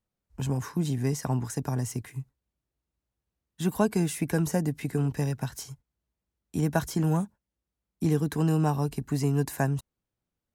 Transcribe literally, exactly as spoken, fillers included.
Je m'en fous, j'y vais, c'est remboursé par la sécu. Je crois que je suis comme ça depuis que mon père est parti. Il est parti loin, il est retourné au Maroc épouser une autre femme.